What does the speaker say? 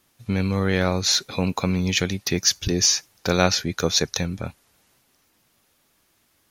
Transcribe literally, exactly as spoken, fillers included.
Memorial's homecoming usually takes place the last week of September.